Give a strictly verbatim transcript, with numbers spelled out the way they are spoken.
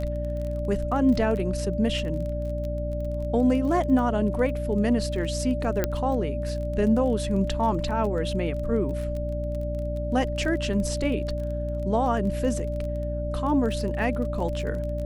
with undoubting submission. Only let not ungrateful ministers seek other colleagues than those whom Tom Towers may approve. Let church and state, law and physic, commerce and agriculture,